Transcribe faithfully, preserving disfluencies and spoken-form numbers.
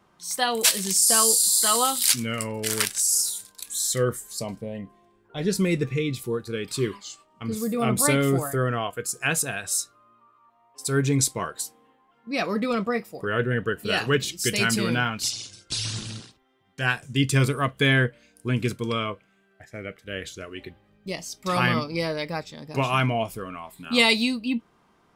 Stel- is it Stel- Stella? No, it's Surf something. I just made the page for it today too. I'm, we're doing I'm a break so for it. thrown off. It's S S. Surging Sparks. Yeah, we're doing a break for it. We are doing a break for yeah, that, which, good time tuned. to announce. That details are up there. Link is below. I set it up today so that we could... Yes, promo. Time. Yeah, I got you. I got well, you. I'm all thrown off now. Yeah, you... you